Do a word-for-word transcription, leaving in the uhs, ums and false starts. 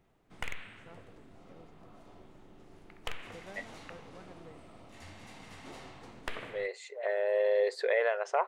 ماشي. آه سؤال انا صح؟